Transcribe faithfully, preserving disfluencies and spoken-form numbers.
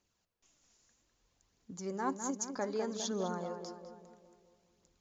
двенадцать колен жилают